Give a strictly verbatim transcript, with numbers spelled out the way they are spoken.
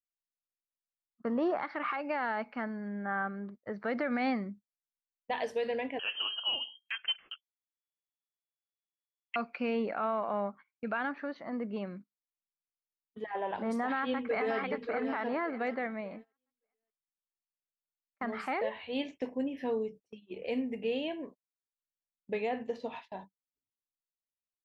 ده ليه اخر حاجة كان آم، سبايدر مان. لا، سبايدر مان كان. اوكي اه اه يبقى انا مشوش اند جيم، لا لا لا، لان انا مستحيل فاكرة اخر حاجة بجد. اتفرجت عليها سبايدر مان. كان حلو. مستحيل تكوني فوتيه اند جيم، بجد تحفة.